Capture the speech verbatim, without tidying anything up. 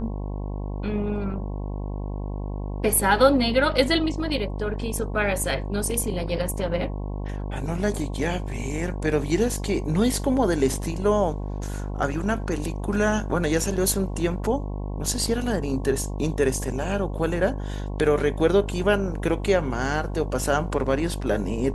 Mm, pesado, negro. Es del mismo director que hizo Parasite. No sé si la llegaste a ver. Ah, no la llegué a ver, pero vieras que no es como del estilo. Había una película, bueno, ya salió hace un tiempo. No sé si era la de Interes- Interestelar o cuál era, pero recuerdo que iban, creo que a Marte o pasaban por varios planetas.